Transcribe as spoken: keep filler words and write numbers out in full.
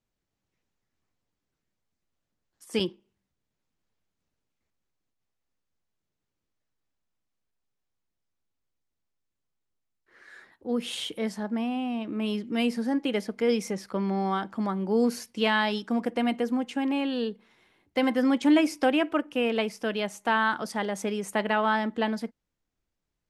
Sí, uy, esa me, me, hi- me hizo sentir eso que dices, como, a- como angustia y como que te metes mucho en el, te metes mucho en la historia porque la historia está, o sea, la serie está grabada en plano